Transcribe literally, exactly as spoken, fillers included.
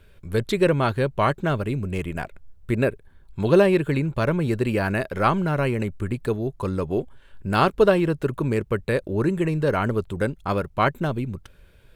வெற்றிகரமாக பாட்னா வரை முன்னேறினார், பின்னர் முகலாயர்களின் பரம எதிரியான ராம் நாராயணைப் பிடிக்கவோ கொல்லவோ நாற்பதாயிரத்திற்கும் மேற்பட்ட ஒருங்கிணைந்த இராணுவத்துடன் அவர் பாட்னாவை முற்றுகையிட்டார்.